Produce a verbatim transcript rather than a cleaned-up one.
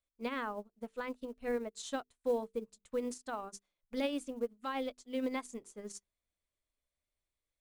Now the flanking pyramids shot forth into twin stars, blazing with violet luminescences.